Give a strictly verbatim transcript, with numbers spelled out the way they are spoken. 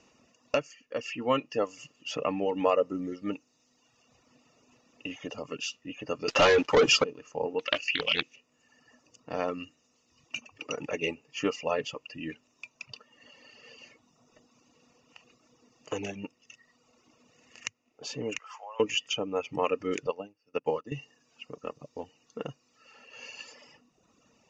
if if you want to have sort of more marabou movement, you could have it. You could have the tie-in point slightly forward if you like. Um, but again, it's your fly. It's up to you. And then, same as before, I'll just trim this marabou at the length of the body. Just make that a bit long. Yeah.